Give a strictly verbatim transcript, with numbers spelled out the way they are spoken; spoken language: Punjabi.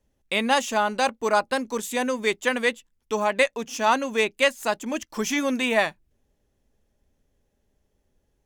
ਇਨ੍ਹਾਂ ਸ਼ਾਨਦਾਰ ਪੁਰਾਤਨ ਕੁਰਸੀਆਂ ਨੂੰ ਵੇਚਣ ਵਿੱਚ ਤੁਹਾਡੇ ਉਤਸ਼ਾਹ ਨੂੰ ਵੇਖ ਕੇ ਸੱਚਮੁੱਚ ਖੁਸ਼ੀ ਹੁੰਦੀ ਹੈ।